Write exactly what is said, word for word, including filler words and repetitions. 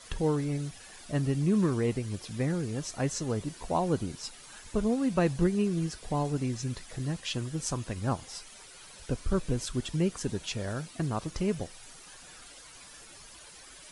inventorying and enumerating its various isolated qualities, but only by bringing these qualities into connection with something else, the purpose which makes it a chair and not a table.